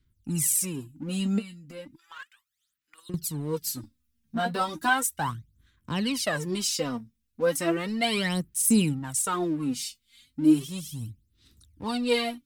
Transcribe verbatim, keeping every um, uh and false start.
isii n'ime nde mmadụ n'otu otu. Na Doncaster, Alicia Mitchell wetara nne ya tii na sandwich n'ehihie. Onye